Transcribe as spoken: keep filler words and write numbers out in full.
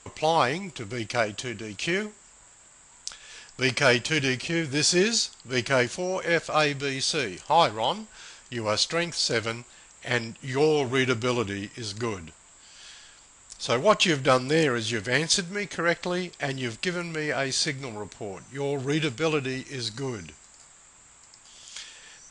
applying to V K two D Q. V K two D Q, this is V K four F A B C. Hi Ron, you are strength seven and your readability is good. So what you've done there is you've answered me correctly and you've given me a signal report. Your readability is good.